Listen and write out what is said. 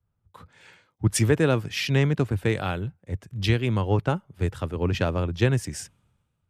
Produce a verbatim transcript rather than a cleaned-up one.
הוא ציוות אליו שני מתופפי על, את ג'רי מרוטה ואת חברו לשעבר לג'נסיס.